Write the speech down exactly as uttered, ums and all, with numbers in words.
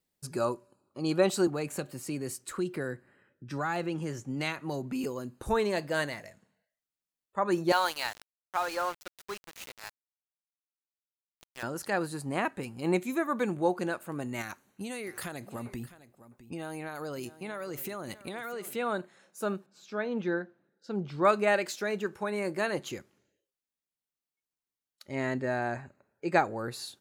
goat, and he eventually wakes up to see this tweaker driving his Natmobile and pointing a gun at him. Probably yelling at him. Probably yelling some tweaker shit at him. You know, this guy was just napping. And if you've ever been woken up from a nap, you know you're kind of grumpy. You know, you're not really you're not really feeling it. You're not really feeling some stranger, some drug addict stranger pointing a gun at you. And uh, it got worse.